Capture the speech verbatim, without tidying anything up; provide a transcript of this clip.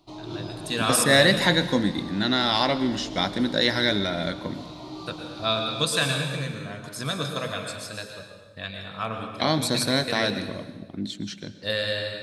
كتير بس عربي يا ريت حاجه يعني. كوميدي، ان انا عربي مش بعتمد اي حاجه الا كوميدي. طب آه بص يعني ممكن، يعني كنت زمان بتفرج على مسلسلات بقى يعني عربي اه، ككوميدي، ممكن مسلسلات عادي بقى، تعمل ما عنديش مشكله. آه